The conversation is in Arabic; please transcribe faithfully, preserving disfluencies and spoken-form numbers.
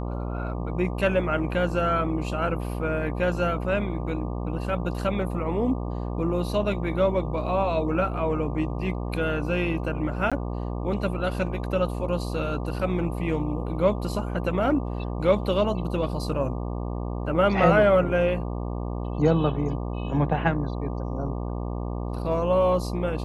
بيتكلم عن كذا مش عارف كذا، فاهم؟ بتخمن في العموم، واللي قصادك بيجاوبك بآه أو لأ، أو لو بيديك زي تلميحات، وانت في الآخر ليك تلات فرص تخمن فيهم. جاوبت صح تمام، جاوبت غلط بتبقى خسران. تمام معايا حلو، ولا ايه؟ يلا بينا، أنا متحمس جدا، يلا. خلاص ماشي.